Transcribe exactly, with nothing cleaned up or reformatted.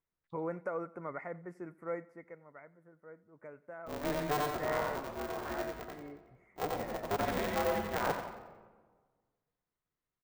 هو انت قلت ما بحبش الفرايد تشيكن، ما بحبش الفرايد، وكلتها وقلت ازاي مش عارف ايه.